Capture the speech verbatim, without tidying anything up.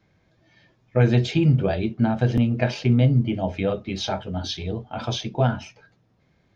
Roeddet ti'n dweud na fydden ni'n gallu mynd i nofio dydd Sadwrn a Sul, achosi gwallt.